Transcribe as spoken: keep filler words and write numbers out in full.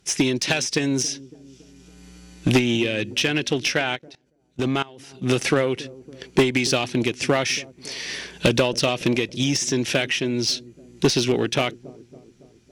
It's the intestines, the uh, genital tract, the mouth, the throat. Babies often get thrush. Adults often get yeast infections. This is what we're talking about.